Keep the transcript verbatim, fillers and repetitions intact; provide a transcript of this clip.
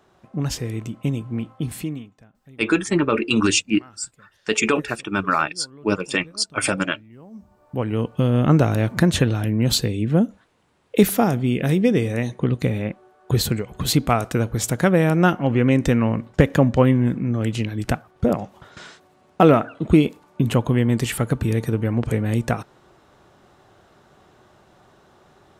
una serie di enigmi infinita. A good thing about English is that you don't have to memorize whether things are feminine. Voglio uh, andare a cancellare il mio save e farvi rivedere quello che è questo gioco. Si parte da questa caverna, ovviamente non, pecca un po' in originalità, però allora qui il gioco ovviamente ci fa capire che dobbiamo premere i tasti.